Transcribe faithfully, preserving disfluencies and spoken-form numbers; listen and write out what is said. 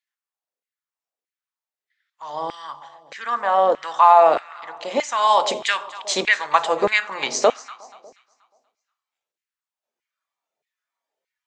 아, 그러면 너가 이렇게 해서 직접 집에 뭔가 적용해 본 게 있어?